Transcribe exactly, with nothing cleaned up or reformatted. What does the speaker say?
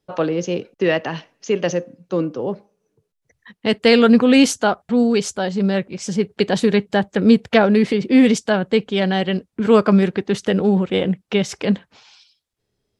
poliisityötä, siltä se tuntuu. Että teillä on niin kuin lista ruuista esimerkiksi, ja sitten pitäisi yrittää, että mitkä on yhdistävä tekijä näiden ruokamyrkytysten uhrien kesken.